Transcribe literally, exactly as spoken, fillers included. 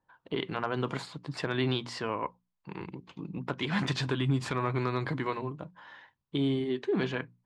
e non avendo prestato attenzione all'inizio, mh, praticamente già dall'inizio non, non- non capivo nulla. E tu invece